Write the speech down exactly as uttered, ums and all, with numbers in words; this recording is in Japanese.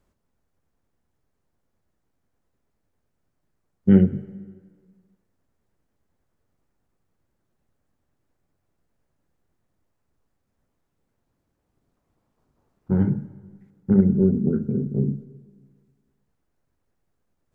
うん。うん。うん。うん。うん。うん。